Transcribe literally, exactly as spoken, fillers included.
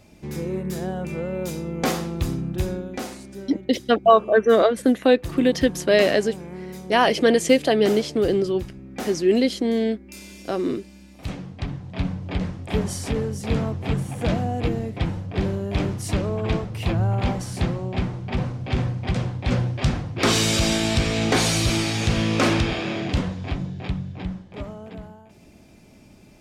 Ich glaube auch, also es sind voll coole Tipps, weil, also ja, ich meine, es hilft einem ja nicht nur in so persönlichen ähm, This is your pathetic little castle.